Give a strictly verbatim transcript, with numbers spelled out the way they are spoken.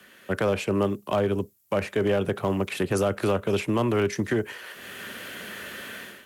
Arkadaşlarımdan ayrılıp başka bir yerde kalmak işte. Keza kız arkadaşımdan da öyle çünkü